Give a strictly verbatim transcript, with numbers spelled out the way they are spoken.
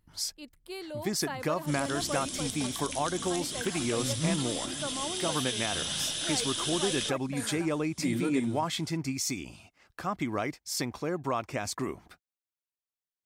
Visit gov matters dot t v for articles, videos, and more. Government Matters is recorded at W J L A T V in Washington, D C Copyright Sinclair Broadcast Group.